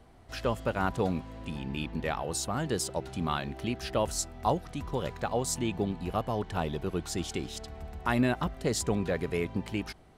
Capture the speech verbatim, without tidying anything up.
Klebstoffberatung, die neben der Auswahl des optimalen Klebstoffs auch die korrekte Auslegung ihrer Bauteile berücksichtigt. Eine Abtestung der gewählten Klebstoffe